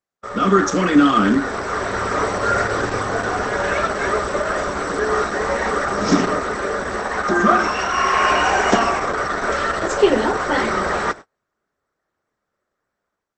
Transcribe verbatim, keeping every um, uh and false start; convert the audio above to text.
Number twenty-nine. Let's give it up then.